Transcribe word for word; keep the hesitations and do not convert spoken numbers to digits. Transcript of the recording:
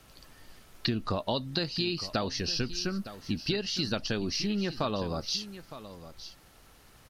Tylko oddech jej stał się szybszym i piersi zaczęły silnie falować.